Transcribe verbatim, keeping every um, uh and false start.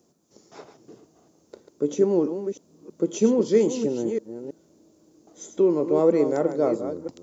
почему почему женщины стонут во время оргазма